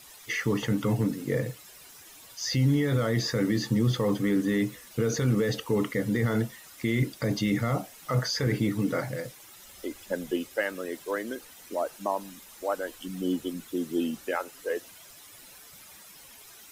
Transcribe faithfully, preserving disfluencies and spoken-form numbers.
शोषण तो ਹੁੰਦੀ ਹੈ। Senior right service new south Wales ਦੇ ਰਸਲ ਵੈਸਟਕੋਟ ਕਹਿੰਦੇ ਹਨ ਕਿ ਅਜਿਹਾ ਅਕਸਰ ਹੀ ਹੁੰਦਾ ਹੈ। It can be family agreement, like mum, why don't you move into the downstairs